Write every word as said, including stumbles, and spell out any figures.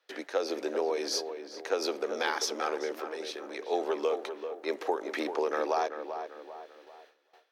Because of the noise, because of the mass amount of information, we overlook the important people in our life.